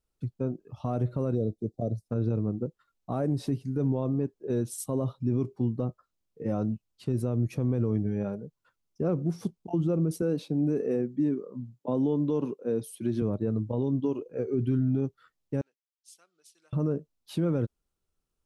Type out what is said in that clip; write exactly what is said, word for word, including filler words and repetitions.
Gerçekten harikalar yaratıyor Paris Saint-Germain'de. Aynı şekilde Muhammed e, Salah Liverpool'da e, yani keza mükemmel oynuyor yani. Ya bu futbolcular mesela şimdi e, bir Ballon d'Or e, süreci var. Yani Ballon d'Or e, ödülünü yani sen mesela hani kime vereceksin?